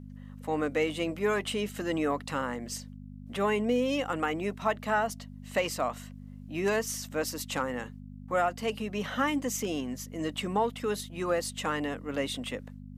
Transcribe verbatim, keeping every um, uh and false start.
former Beijing bureau chief for The New York Times. Join me on my new podcast, Face Off, U S versus China, where I'll take you behind the scenes in the tumultuous U S China relationship.